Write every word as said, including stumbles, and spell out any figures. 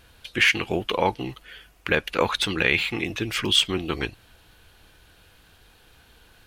Zwischen Rotaugen bleibt auch zum Laichen in den Flussmündungen.